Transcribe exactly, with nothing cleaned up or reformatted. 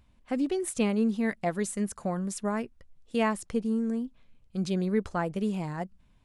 "Have you been standing here ever since corn was ripe?" he asked pityingly, and Jimmy replied that he had.